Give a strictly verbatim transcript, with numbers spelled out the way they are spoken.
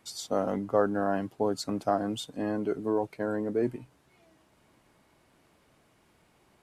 a gardener I employed sometimes, and a girl carrying a baby.